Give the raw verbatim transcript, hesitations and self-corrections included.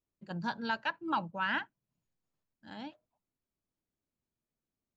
Cẩn thận là cắt mỏng quá. Đấy.